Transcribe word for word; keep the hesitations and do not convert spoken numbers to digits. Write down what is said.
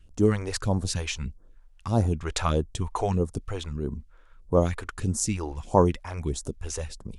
During this conversation, I had retired to a corner of the prison room, where I could conceal the horrid anguish that possessed me.